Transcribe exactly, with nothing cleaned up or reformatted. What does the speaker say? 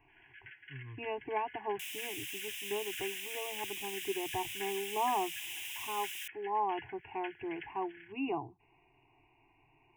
mm-hmm. you know, throughout the whole series. You just know that they really have been trying to do their best, and I love how flawed her character is, how real